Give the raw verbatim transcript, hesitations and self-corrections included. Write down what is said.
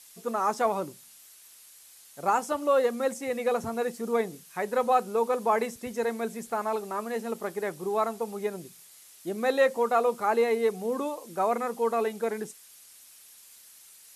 ఆశావాహులు. రాష్ట్రంలో ఎమ్మెల్సీ ఎన్నికల సందడి చురువైంది. Hyderabad local bodies teacher MLC స్థానాలకు నామినేషన్ల ప్రక్రియ గురువారంతో ముగియనుంది. ఎమ్మెల్యే కోటాలో ఖాళీ అయ్యే మూడు, గవర్నర్ కోటాలో ఇంకో రెండు